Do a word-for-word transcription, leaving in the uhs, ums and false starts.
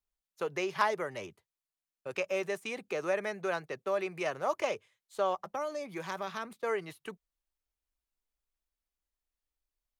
So they hibernate. Okay, es decir, que duermen durante todo el invierno. Okay, so apparently you have a hamster and it's too